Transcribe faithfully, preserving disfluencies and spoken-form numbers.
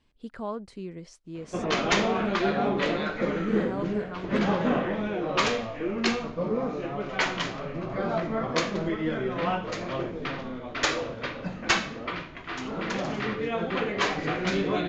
He called to Eurystheus, who held the helm.